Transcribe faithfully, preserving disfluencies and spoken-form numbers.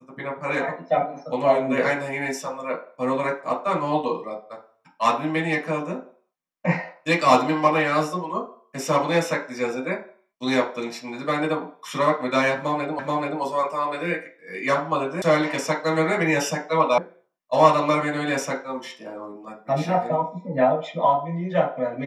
yine para yapıp Bıçakla onu satılan oyunda biri. aynen yine insanlara para olarak hatta ne oldu hatta? Admin beni yakaladı. Direkt admin bana yazdı bunu. Hesabını yasaklayacağız dedi. Bunu yaptığın için dedi. Ben dedim kusura bakma bir daha yapmam dedim. Yapmam dedim. O zaman tamam dedi. "E, yapma dedi. Söyledik yasaklamıyorum dedi. Beni yasaklamadı abi. Ama adamlar beni öyle yasaklamıştı yani oyundan. bir Sen şey. biraz Yani şanslısın ya. Şimdi admin deyince aklıma geldi.